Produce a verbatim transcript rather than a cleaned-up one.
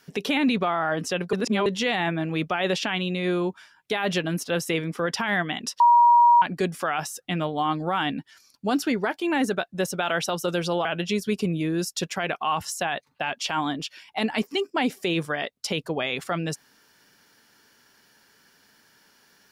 at the candy bar instead of going to you know, the gym, and we buy the shiny new gadget instead of saving for retirement. Not good for us in the long run. Once we recognize about this about ourselves, though, there's a lot of strategies we can use to try to offset that challenge. And I think my favorite takeaway from this